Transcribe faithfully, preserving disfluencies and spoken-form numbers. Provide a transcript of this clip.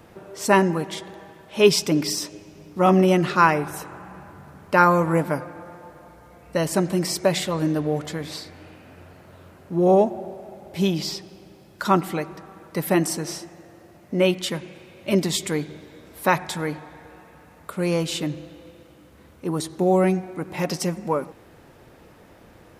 Sandwich, Hastings, Romney and Hythe, Dower River. There's something special in the waters. War, peace, conflict, defenses, nature, industry, factory, creation. It was boring, repetitive work.